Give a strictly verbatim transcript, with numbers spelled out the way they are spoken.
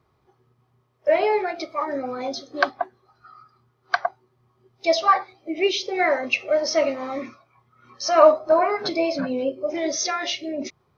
Would anyone like to form an alliance with me? Guess what? We've reached the merge, or the second one. So, the winner of today's immunity will get an astonishing